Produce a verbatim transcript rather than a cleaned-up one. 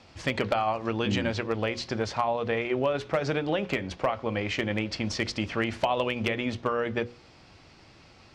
think about religion as it relates to this holiday, it was President Lincoln's proclamation in eighteen sixty-three following Gettysburg that